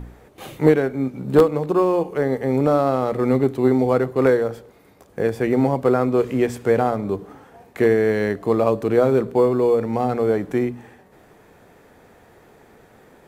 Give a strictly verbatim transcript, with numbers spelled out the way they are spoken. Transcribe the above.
Mire, yo, nosotros en, en una reunión que tuvimos varios colegas, eh, seguimos apelando y esperando que con las autoridades del pueblo hermano de Haití